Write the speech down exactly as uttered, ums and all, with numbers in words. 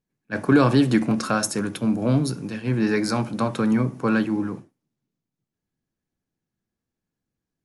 La couleur vive du contraste et le ton bronze dérivent des exemples d'Antonio Pollaiuolo.